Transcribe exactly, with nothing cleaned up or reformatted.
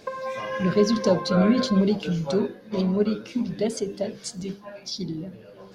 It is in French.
Le résultat obtenu est une molécule d'eau et une molécule d'acétate d'éthyle.